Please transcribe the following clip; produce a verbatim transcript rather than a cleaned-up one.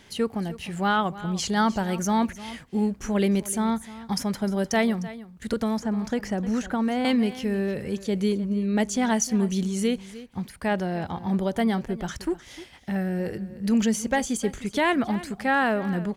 qu'on a pu voir pour Michelin par exemple, ou pour les médecins en Centre-Bretagne, ont plutôt tendance à montrer que ça bouge quand même et, que, et qu'il y a des matières à se mobiliser, en tout cas de, en, en Bretagne un peu partout. Euh, donc je ne sais pas si c'est plus calme, en tout cas on a beaucoup